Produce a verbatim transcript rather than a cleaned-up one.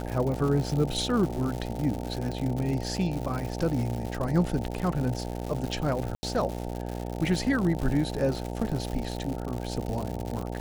however, is an absurd word to use, as you may see by studying the triumphant countenance of the child herself, which is here reproduced as frontispiece to her sublime work.